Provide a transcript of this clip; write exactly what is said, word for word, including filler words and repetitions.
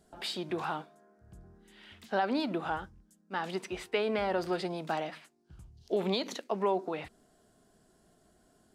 Pší duha. Hlavní duha má vždycky stejné rozložení barev. Uvnitř oblouku je